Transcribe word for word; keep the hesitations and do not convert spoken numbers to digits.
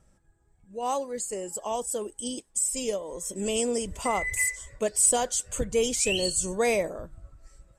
Walruses also eat seals, mainly pups, but such predation is rare.